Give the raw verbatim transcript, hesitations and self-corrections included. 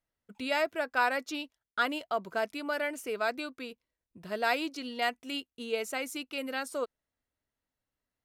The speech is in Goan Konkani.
यूटीआय प्रकाराचीं आनी अपघाती मरण सेवा दिवपी, धलाई जिल्ल्यांतलीं ईएसआयसी केंद्रां सोद.